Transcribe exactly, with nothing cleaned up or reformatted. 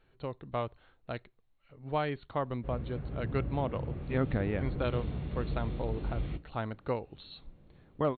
talk about like why is carbon budget a good model? Yeah, okay, yeah. Instead of, for example, having climate goals. Well,